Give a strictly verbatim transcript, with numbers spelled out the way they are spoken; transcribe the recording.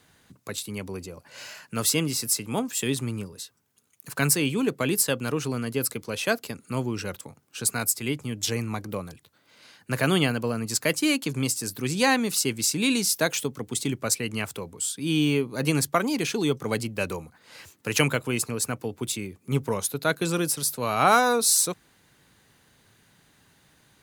почти не было дела. Но в семьдесят седьмом все изменилось. В конце июля полиция обнаружила на детской площадке новую жертву — шестнадцатилетнюю Джейн Макдональд. Накануне она была на дискотеке вместе с друзьями, все веселились, так что пропустили последний автобус. И один из парней решил ее проводить до дома. Причем, как выяснилось на полпути, не просто так из рыцарства, а с...